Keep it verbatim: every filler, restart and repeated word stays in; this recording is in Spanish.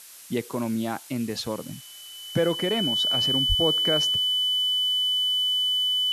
y economía en desorden. Pero queremos hacer un podcast